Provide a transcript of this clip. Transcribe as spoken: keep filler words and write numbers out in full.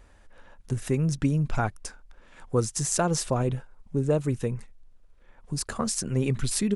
The things being packed, was dissatisfied with everything, was constantly in pursuit